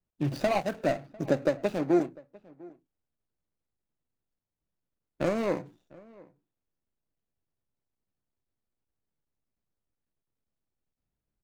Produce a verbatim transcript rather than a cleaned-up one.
انت سبعة ستة، انت تلتاشر جول. اه.